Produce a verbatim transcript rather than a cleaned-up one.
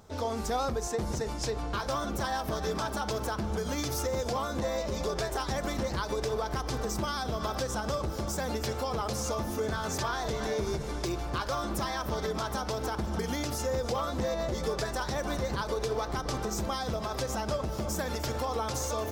Come tell me, say, say, say, I don't tire for the matter, but I believe, say, one day it go better. Every day I go to work, I put a smile on my face. I know, send if you call, I'm suffering and smiling. Eh, eh. I don't tire for the matter, but I believe, say, one day it go better. Every day I go to work, I put a smile on my face. I know, send if you call, I'm suffering.